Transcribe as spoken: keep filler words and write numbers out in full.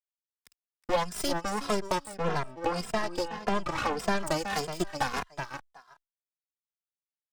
黃師傅去薄扶林貝沙徑幫個後生仔睇跌打。